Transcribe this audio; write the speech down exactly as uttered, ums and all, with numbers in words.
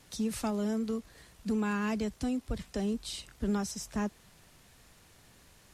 aqui falando de uma área tão importante para o nosso estado.